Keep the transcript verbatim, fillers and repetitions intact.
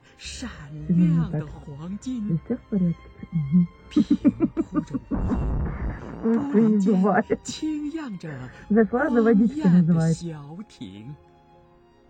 闪亮的黄金，平铺着无边，忽然间轻漾着光亮的小艇。